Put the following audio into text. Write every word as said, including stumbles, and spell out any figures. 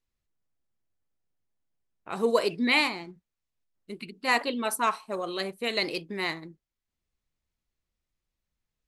هو ادمان. انت جبتها كلمة صح، والله فعلا ادمان.